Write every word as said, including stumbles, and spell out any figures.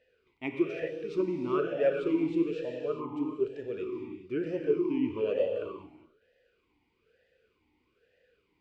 একজন শক্তিশালী নারী ব্যবসায়ী হিসেবে সম্মান অর্জন করতে হলে দৃঢ় প্রত্যয়ী হওয়া দরকার।